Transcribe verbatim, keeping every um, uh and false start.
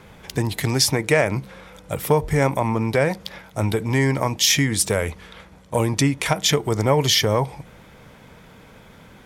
Then you can listen again at four p.m. on Monday and at noon on Tuesday, or indeed catch up with an older show